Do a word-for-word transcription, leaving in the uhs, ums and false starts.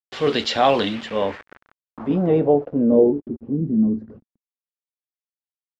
for the challenge of being able to know to clean the notebook.